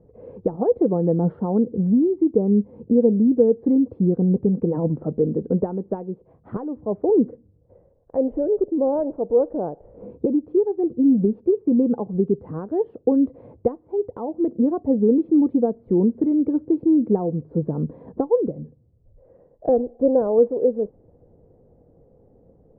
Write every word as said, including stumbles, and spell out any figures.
Ja, heute wollen wir mal schauen, wie sie denn ihre Liebe zu den Tieren mit dem Glauben verbindet. Und damit sage ich, hallo Frau Funk. Einen schönen guten Morgen, Frau Burkhardt. Ja, die Tiere sind Ihnen wichtig, Sie leben auch vegetarisch und das hängt auch mit Ihrer persönlichen Motivation für den christlichen Glauben zusammen. Warum denn? Ähm, genau, so ist es.